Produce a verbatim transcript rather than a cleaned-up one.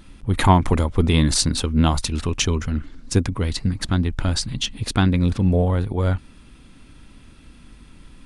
"We can't put up with the innocence of nasty little children," said the great and expanded personage, expanding a little more, as it were.